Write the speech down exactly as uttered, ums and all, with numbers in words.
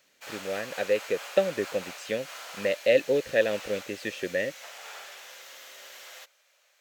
Primoine avec tant de conviction, mais elle autre elle a emprunté ce chemin,